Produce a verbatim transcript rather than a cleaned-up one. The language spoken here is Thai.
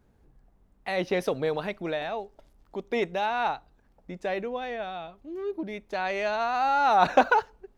ไอเชส่งเมลมาให้กูแล้วกูติดอ่ะดีใจด้วยอ่ะกูดีใจอ่ะ